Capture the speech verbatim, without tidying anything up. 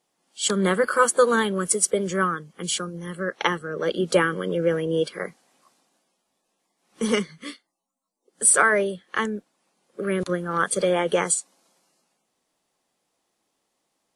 She'll never cross the line once it's been drawn, and she'll never, ever let you down when you really need her. Sorry, I'm rambling a lot today, I guess.